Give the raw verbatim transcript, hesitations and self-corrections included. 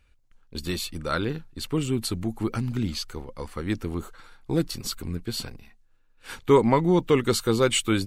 Здесь и далее используются буквы английского алфавита в их латинском написании, то могу только сказать, что